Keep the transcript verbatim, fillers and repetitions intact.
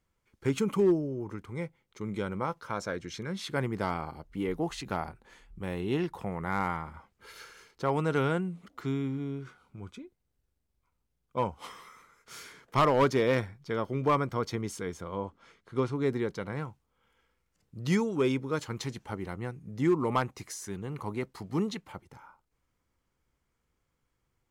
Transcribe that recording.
베이션토를 통해 존귀한 음악 가사해 주시는 시간입니다. 비의 곡 시간, 매일 코나. 자, 오늘은 그 뭐지? 어 바로 어제 제가 공부하면 더 재밌어 해서 그거 소개해드렸잖아요. 뉴 웨이브가 전체 집합이라면 뉴 로만틱스는 거기에 부분 집합이다.